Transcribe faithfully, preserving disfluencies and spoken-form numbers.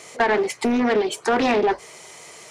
para el estudio de la historia y la